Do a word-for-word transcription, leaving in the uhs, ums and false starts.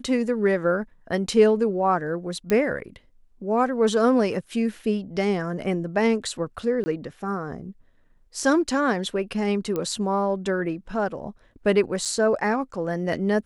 to the river until the water was buried. Water was only a few feet down, and the banks were clearly defined. Sometimes we came to a small, dirty puddle, but it was so alkaline that nothing